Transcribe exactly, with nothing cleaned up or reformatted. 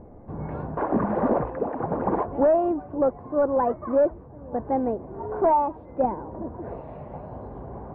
Waves look sort of like this, but then they crash down.